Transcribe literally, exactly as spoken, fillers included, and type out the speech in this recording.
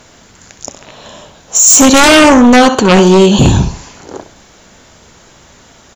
сериал на твоей